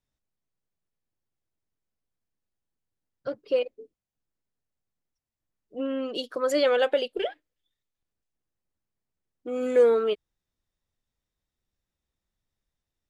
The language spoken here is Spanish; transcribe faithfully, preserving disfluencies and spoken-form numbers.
Ok. Mm, ¿y cómo se llama la película? No, mira.